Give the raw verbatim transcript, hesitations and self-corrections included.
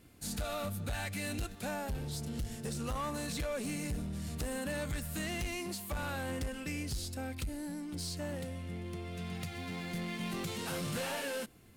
Stuff back in the past. As long as you're here, then everything's fine. At least I can say I'm better.